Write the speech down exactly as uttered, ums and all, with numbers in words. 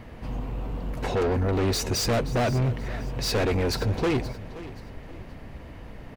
Pull and release the Set button. The setting is complete.